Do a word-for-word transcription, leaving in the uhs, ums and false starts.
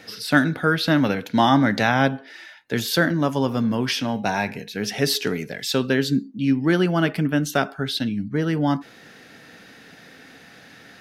a certain person, whether it's mom or dad, there's a certain level of emotional baggage. There's history there. So there's, you really want to convince that person. You really want